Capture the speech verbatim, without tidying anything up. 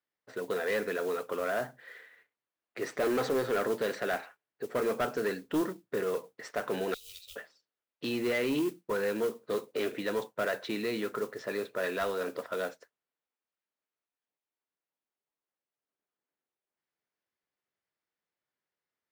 Laguna Verde, Laguna Colorada, que están más o menos en la ruta del Salar, que forma parte del tour, pero está como una vez. Y de ahí podemos, enfilamos para Chile, y yo creo que salimos para el lado de Antofagasta.